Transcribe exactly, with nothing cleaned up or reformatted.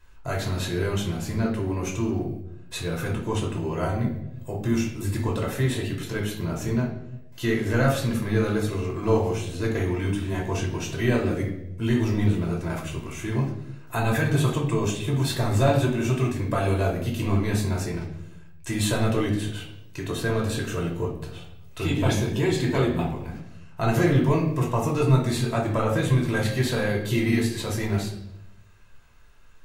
Άξανας-Ηρέων στην Αθήνα, του γνωστού συγγραφέα του Κώστα του Γοράνη, ο οποίος δυτικοτραφής έχει επιστρέψει στην Αθήνα και γράφει στην εφημερίδα Ελεύθερος Λόγος στις δέκα Ιουλίου του χίλια εννιακόσια είκοσι τρία, δηλαδή λίγους μήνες μετά την αύξηση των προσφύγων, αναφέρεται σε αυτό το στοιχείο που σκανδάλιζε περισσότερο την παλαιολαδική κοινωνία στην Αθήνα, τις Ανατολίτισσες και το θέμα της σεξουαλικότητας. Και οι παστεριές και τα λοιπά. Αναφέρει λοιπόν, προσπαθώντας να τις αντιπαραθέσει με τις λαϊκές κυρίες της Αθήνας